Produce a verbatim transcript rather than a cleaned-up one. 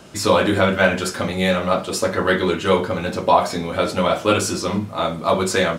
So I do have advantages coming in. I'm not just like a regular Joe coming into boxing who has no athleticism. Um, I would say I'm